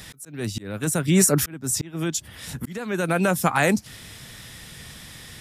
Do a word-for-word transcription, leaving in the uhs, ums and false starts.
Jetzt sind wir hier. Larissa Ries und Philipp Biserevic wieder miteinander vereint.